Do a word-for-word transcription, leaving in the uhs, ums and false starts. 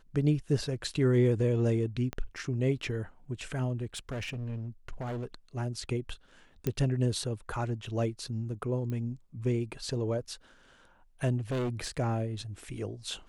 Beneath this exterior there lay a deep, true nature, which found expression in twilight landscapes, the tenderness of cottage lights and the gloaming, vague silhouettes, and vague skies and fields.